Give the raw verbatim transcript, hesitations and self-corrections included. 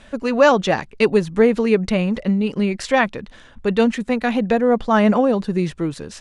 Perfectly well, Jack. It was bravely obtained and neatly extracted. But don't you think I had better apply an oil to these bruises?